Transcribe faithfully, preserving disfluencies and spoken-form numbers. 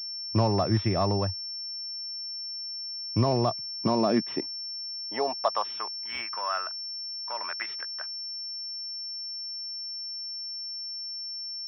nolla yhdeksän alue. nolla nolla yksi. Jumppatossu J K L. Kolme pistettä.